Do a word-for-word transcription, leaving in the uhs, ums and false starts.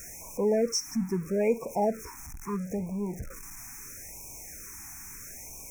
led to the break-up of the group.